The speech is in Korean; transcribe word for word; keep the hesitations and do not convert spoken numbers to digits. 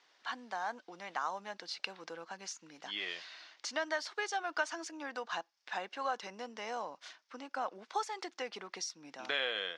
판단 오늘 나오면 또 지켜보도록 하겠습니다. 예. 지난달 소비자 물가 상승률도 바, 발표가 됐는데요. 보니까 오 퍼센트대 기록했습니다. 네.